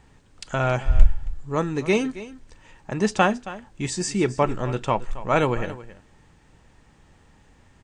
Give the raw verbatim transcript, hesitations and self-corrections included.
uh, run the game, and this time you should see a button on the top right over here.